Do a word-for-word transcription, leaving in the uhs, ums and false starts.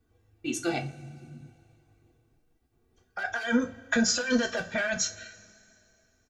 Please go ahead. I'm concerned that the parents